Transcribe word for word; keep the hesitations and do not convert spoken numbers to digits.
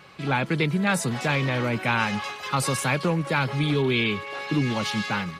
อีกหลายประเด็นที่น่าสนใจในรายการข่าวสดสายตรงจาก วี โอ เอ กรุงวอชิงตัน